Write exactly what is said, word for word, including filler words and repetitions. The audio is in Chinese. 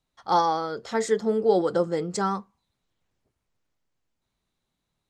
呃，它是通过我的文章。